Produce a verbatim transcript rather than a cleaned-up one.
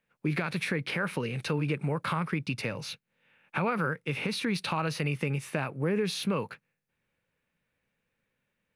We've got to tread carefully until we get more concrete details. However, if history's taught us anything, it's that where there's smoke,